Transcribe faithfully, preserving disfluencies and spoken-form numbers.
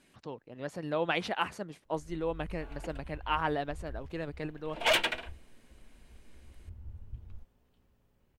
اختار يعني مثلا اللي هو معيشه احسن، مش قصدي اللي هو مكان مثلا مكان اعلى مثلا او كده، بتكلم اللي هو